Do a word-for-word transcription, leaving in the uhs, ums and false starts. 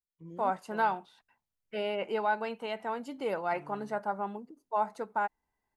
Muito Forte, não. forte. É, eu aguentei até onde deu. Aí, quando já Ah, estava muito forte, eu parei.